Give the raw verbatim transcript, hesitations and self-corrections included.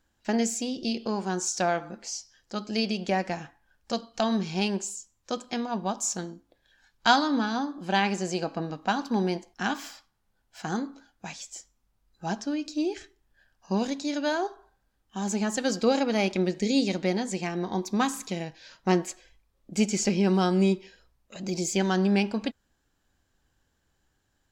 Van de C E O van Starbucks, tot Lady Gaga, tot Tom Hanks, tot Emma Watson. Allemaal vragen ze zich op een bepaald moment af van, wacht, wat doe ik hier? Hoor ik hier wel? Oh, ze gaan zelfs doorhebben dat ik een bedrieger ben. Hè? Ze gaan me ontmaskeren. Want dit is toch helemaal niet, dit is helemaal niet mijn competentie.